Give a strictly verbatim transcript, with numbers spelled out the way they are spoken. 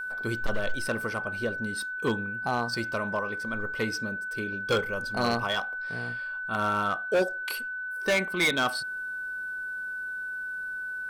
Då hittade, istället för att köpa en helt ny ugn, ah. så hittade de bara liksom en replacement till dörren som ah. hade pajat. Ah. Uh, och thankfully enough